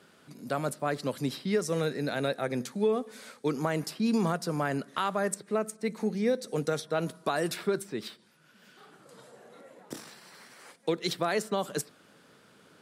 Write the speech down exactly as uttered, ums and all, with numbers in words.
Damals war ich noch nicht hier, sondern in einer Agentur und mein Team hatte meinen Arbeitsplatz dekoriert und da stand bald vierzig. Und ich weiß noch, es